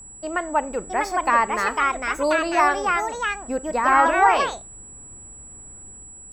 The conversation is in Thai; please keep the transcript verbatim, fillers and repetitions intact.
นี่มันวันหยุดราชการนะรู้หรือยังหยุดยาวด้วย